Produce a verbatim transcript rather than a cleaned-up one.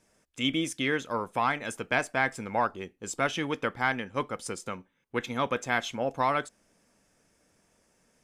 D B's gears are refined as the best bags in the market, especially with their patented hookup system, which can help attach small products